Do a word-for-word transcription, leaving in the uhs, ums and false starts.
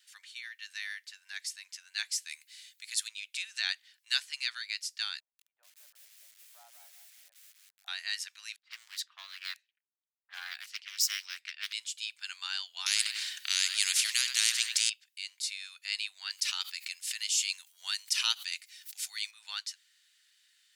from here to there to the next thing to the next thing. Because when you do that, nothing ever gets done. Uh, as I believe Tim was calling it, uh, I think he was saying like an inch deep and a mile wide. Uh, you know, if you're not diving deep into any one topic and finishing one topic before you move on to